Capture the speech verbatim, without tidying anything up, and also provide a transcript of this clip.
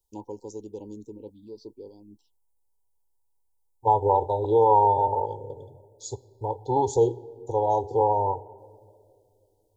ma qualcosa di veramente meraviglioso più avanti. Ma guarda, io... se- ma tu sei tra l'altro